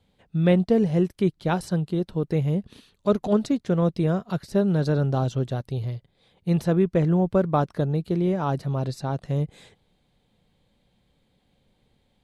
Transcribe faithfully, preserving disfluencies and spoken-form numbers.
mental health के क्या संकेत होते हैं और कौन सी चुनौतियां अक्सर नज़रअंदाज हो जाती हैं, इन सभी पहलुओं पर बात करने के लिए आज हमारे साथ हैं